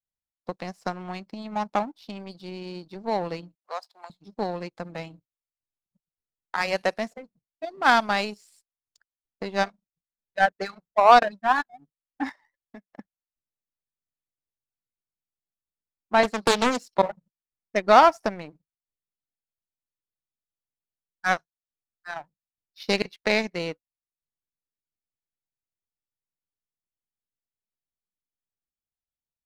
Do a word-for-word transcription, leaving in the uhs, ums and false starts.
Tô pensando muito em montar um time de de vôlei, gosto muito de vôlei também. Aí até pensei em te chamar, mas você já já deu um fora já, né. Mas não tem nenhum esporte você gosta, amigo? Ah, não. Chega de perder.